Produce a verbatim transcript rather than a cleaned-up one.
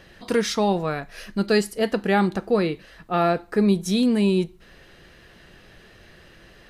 трэшовое. Ну, то есть это прям такой э, комедийный